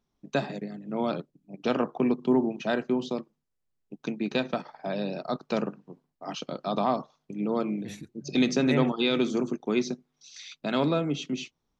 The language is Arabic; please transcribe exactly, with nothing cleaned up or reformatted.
منتحر يعني، ان هو جرب كل الطرق ومش عارف يوصل. ممكن بيكافح آه، اكتر عش... اضعاف اللي هو ال... مش الانسان اللي هو ليه؟ مهيأ له الظروف الكويسه. يعني والله مش مش